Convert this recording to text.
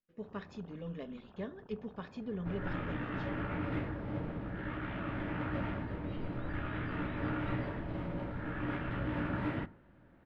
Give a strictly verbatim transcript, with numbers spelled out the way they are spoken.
pour partie de l'angle américain et pour partie de l'angle britannique.